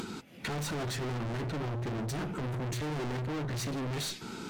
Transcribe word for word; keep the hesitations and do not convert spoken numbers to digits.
Cal seleccionar el mètode a utilitzar en funció del mètode que sigui més